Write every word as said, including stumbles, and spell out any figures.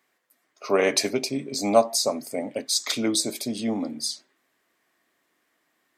Creativity is not something exclusive to humans.